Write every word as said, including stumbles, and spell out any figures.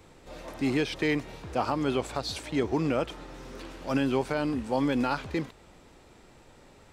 die hier stehen, da haben wir so fast vierhundert. Und insofern wollen wir nach dem